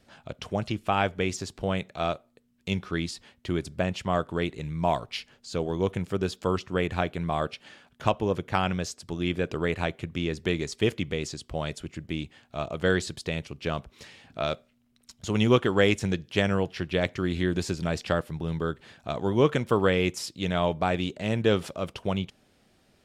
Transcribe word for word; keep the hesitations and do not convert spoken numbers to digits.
a twenty-five basis point uh, increase to its benchmark rate in March. So we're looking for this first rate hike in March. A couple of economists believe that the rate hike could be as big as fifty basis points, which would be uh, a very substantial jump. Uh, So when you look at rates and the general trajectory here, this is a nice chart from Bloomberg. Uh, we're looking for rates, you know, by the end of, of twenty twenty.